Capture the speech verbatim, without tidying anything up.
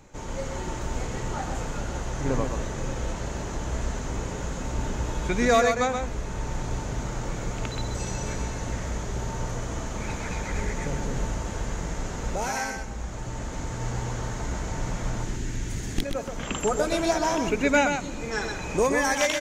श्रुति और एक बार। फोटो नहीं मिला मैम। श्रुति मैम दो मिनट आगे